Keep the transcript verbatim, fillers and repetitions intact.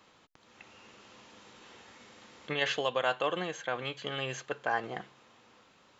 Межлабораторные сравнительные испытания